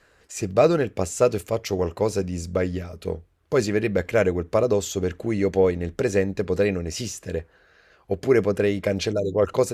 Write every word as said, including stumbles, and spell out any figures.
Se vado nel passato e faccio qualcosa di sbagliato, poi si verrebbe a creare quel paradosso per cui io poi nel presente potrei non esistere, oppure potrei cancellare qualcosa